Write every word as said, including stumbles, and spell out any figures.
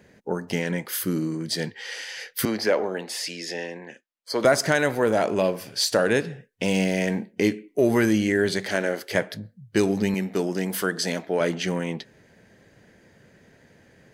organic foods and foods that were in season. So that's kind of where that love started. And it over the years, it kind of kept building and building. For example, I joined